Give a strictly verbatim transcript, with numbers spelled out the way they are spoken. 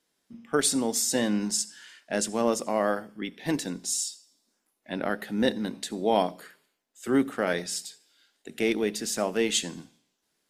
personal sins as well as our repentance and our commitment to walk through Christ, the gateway to salvation,